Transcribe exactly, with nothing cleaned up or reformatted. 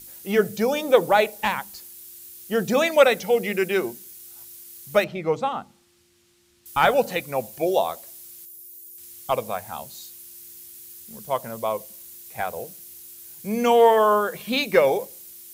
You're doing the right act. You're doing what I told you to do. But he goes on. I will take no bullock out of thy house. We're talking about cattle. Nor he goat